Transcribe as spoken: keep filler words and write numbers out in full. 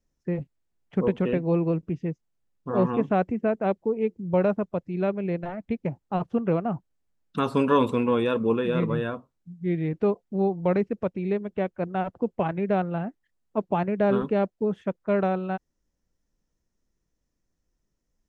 से छोटे ओके। छोटे गोल गोल पीसेस। हाँ और हाँ। उसके साथ ही साथ आपको एक बड़ा सा पतीला में लेना है, ठीक है? आप सुन रहे हो ना? हाँ सुन रहा हूँ सुन रहा हूँ यार, बोले यार जी जी। भाई आप। जी जी, तो वो बड़े से पतीले में क्या करना है, आपको पानी डालना है। और पानी डाल हाँ। के आपको शक्कर डालना है।